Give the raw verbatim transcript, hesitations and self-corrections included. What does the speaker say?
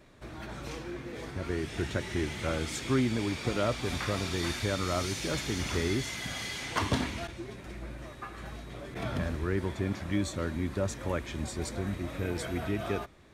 Have a protective uh, screen that we put up in front of the panel router just in case. And we're able to introduce our new dust collection system because we did get